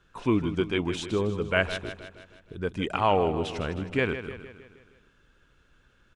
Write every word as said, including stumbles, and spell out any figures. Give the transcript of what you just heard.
concluded that they were still in the basket and that the owl was trying to get at them.